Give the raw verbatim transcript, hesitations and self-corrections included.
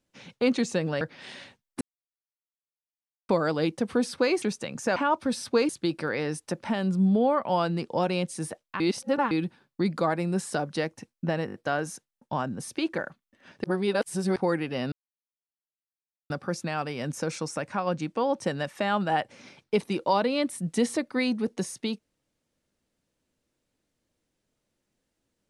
Interestingly, correlate to persuasive. Interesting. So how persuasive speaker is depends more on the audience's attitude regarding the subject than it does on the speaker. The review that is reported in the Personality and Social Psychology Bulletin that found that if the audience disagreed with the speaker,